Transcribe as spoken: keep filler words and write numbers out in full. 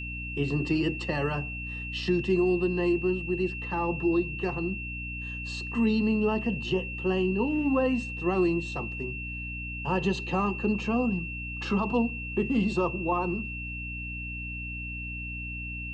Isn't he a terror, shooting all the neighbours with his cowboy gun? Screaming like a jet plane, always throwing something. I just can't control him. Trouble, he's a one.